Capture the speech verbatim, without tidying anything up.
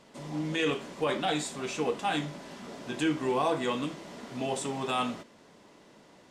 may look quite nice for a short time, they do grow algae on them, more so than